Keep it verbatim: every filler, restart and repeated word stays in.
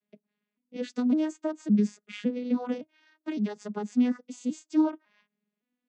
И чтобы не остаться без шевелюры, придется под смех сестер